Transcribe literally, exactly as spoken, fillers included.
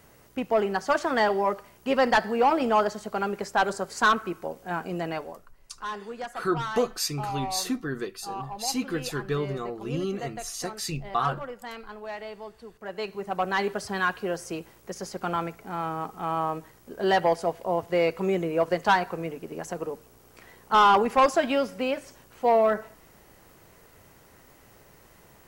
people in a social network, given that we only know the socioeconomic status of some people uh, in the network. And we just Her apply, books include um, Super Vixen, uh, Secrets for Building the, the a Lean and Sexy uh, Body. And we are able to predict with about ninety percent accuracy the socioeconomic uh, um, levels of, of the community, of the entire community as a group. Uh, we've also used this for